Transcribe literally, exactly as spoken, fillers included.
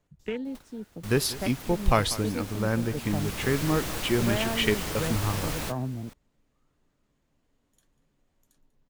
This equal parceling of the land became the trademark geometric shape of Mahala.